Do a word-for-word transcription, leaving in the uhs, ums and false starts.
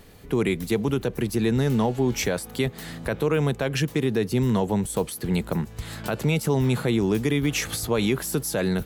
где будут определены новые участки, которые мы также передадим новым собственникам, отметил Михаил Игоревич в своих социальных